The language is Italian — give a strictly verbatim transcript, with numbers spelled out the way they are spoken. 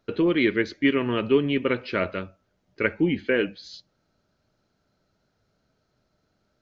I nuotatori respirano ad ogni bracciata, tra cui Phelps.